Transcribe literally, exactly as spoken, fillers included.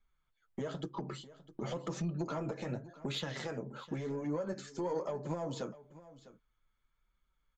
وياخدوا الكوبي ويحطوا في نوت بوك عندك هنا ويشغله ويولد في او براوزر